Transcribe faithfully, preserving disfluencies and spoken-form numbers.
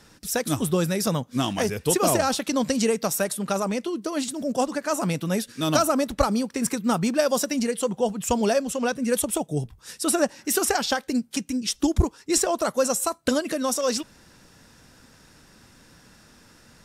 sexo com os dois, não é isso ou não? Não, mas é, é total. Se você acha que não tem direito a sexo no casamento, então a gente não concorda com o que é casamento, não é isso? Não, não. Casamento, pra mim, o que tem escrito na Bíblia é você tem direito sobre o corpo de sua mulher e sua mulher tem direito sobre o seu corpo. Se você, e se você achar que tem, que tem estupro, isso é outra coisa satânica de nossa legislação.